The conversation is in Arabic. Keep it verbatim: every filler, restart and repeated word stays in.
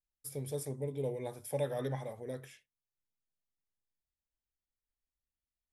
بس المسلسل برضو لو اللي هتتفرج عليه ما احرقهولكش.